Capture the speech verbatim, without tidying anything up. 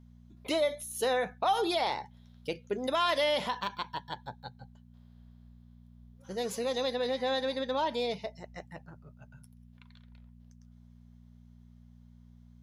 Did it, sir? Oh yeah! Kick in the body! Ha ha ha ha ha ha. The body.